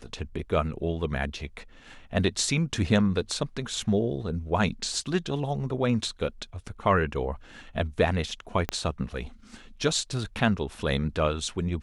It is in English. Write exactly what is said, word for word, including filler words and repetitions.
that had begun all the magic, and it seemed to him that something small and white slid along the wainscot of the corridor and vanished quite suddenly, just as a candle flame does when you